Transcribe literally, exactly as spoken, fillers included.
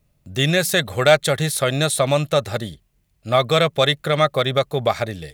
ଦିନେ ସେ ଘୋଡ଼ା ଚଢ଼ି ସୈନ୍ୟସମନ୍ତ ଧରି, ନଗର ପରିକ୍ରମା କରିବାକୁ ବାହାରିଲେ ।